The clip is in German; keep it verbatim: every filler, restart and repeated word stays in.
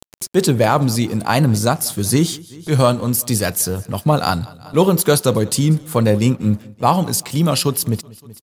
Bitte werben Sie in einem Satz für sich. Wir hören uns die Sätze nochmal an. Lorenz Göster-Beutin von der Linken. Warum ist Klimaschutz mit